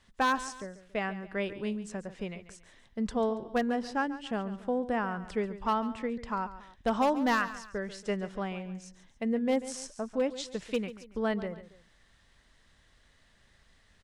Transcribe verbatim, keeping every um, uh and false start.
Faster fanned the great wings of the phoenix, until, when the sun shone full down through the palm tree top, the whole mass burst into flames, in the midst of which the phoenix blended